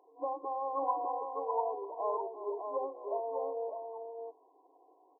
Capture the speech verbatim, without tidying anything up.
السماوات والأرض جميعا